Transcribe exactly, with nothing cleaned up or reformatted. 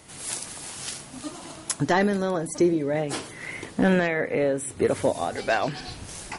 Diamond Lil and Stevie Ray. And there is beautiful Audra Bell.